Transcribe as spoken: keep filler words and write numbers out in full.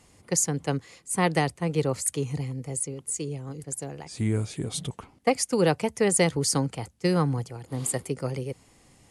Köszöntöm Sardar Tagirovszky rendezőt. Szia, üdvözöllek. Szia, sziasztok. Textúra kétezer-huszonkettő a Magyar Nemzeti Galéria.